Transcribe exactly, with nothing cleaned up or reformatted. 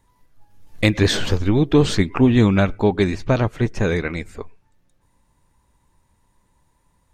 Entre sus atributos se incluye un arco que dispara flechas de granizo.